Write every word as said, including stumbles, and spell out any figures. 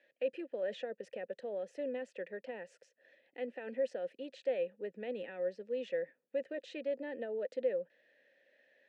A pupil as sharp as Capitola soon mastered her tasks, and found herself each day with many hours of leisure, with which she did not know what to do.